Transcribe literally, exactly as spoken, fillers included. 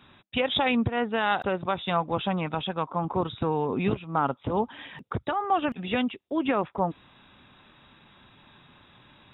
Pierwsza impreza to jest właśnie ogłoszenie waszego konkursu już w marcu. Kto może wziąć udział w konkursie?